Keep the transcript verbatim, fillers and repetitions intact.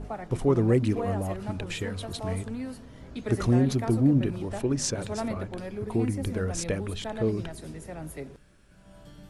before the regular allotment of shares was made. The claims of the wounded were fully satisfied according to their established code.